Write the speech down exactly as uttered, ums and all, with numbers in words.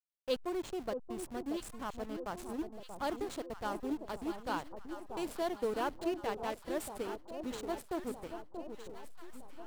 एकोणीसशे बत्तीस मध्ये स्थापनेपासून अर्धशतकाहून अधिक काळ ते सर दोराबजी टाटा ट्रस्टचे विश्वस्त होते.